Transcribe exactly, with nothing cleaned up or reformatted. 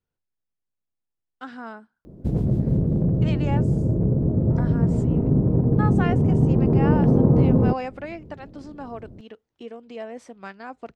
Ajá. Y dirías, ajá, sí. No, sabes que sí, me queda bastante. Me voy a proyectar, entonces mejor ir, ir un día de semana